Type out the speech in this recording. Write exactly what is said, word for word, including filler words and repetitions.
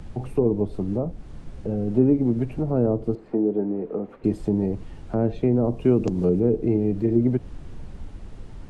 çok zor basında. Ee, dediği gibi bütün hayatı, sinirini, öfkesini, her şeyini atıyordum böyle. Ee, deli gibi